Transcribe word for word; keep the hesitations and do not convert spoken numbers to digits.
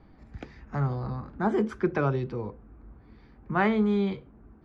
あの、なぜ作ったかというと、前に